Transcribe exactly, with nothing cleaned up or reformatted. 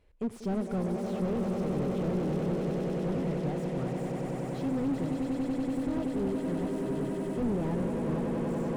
Instead of going straight into the journey where her desk was, she lingered slightly and in the outer corners.